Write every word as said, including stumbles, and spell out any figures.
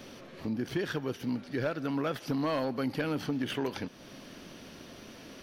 von der Fiche, was wir gehört haben letzten Mal beim Kennen von den Schluchen.